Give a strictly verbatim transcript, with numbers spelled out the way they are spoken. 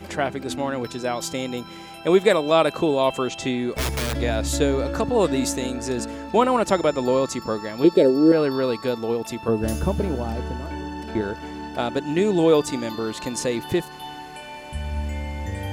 traffic this morning, which is outstanding. And we've got a lot of cool offers to our guests. So a couple of these things is, one, I want to talk about the loyalty program. We've got a really, really good loyalty program company-wide, so not here, uh, but new loyalty members can save fifty